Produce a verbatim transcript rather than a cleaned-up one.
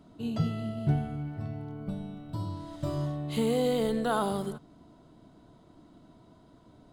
And all the